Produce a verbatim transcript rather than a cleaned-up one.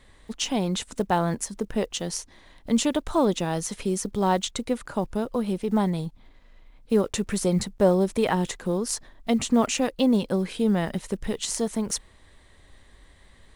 change for the balance of the purchase, and should apologize if he is obliged to give copper or heavy money. He ought to present a bill of the articles, and not show any ill humour if the purchaser thinks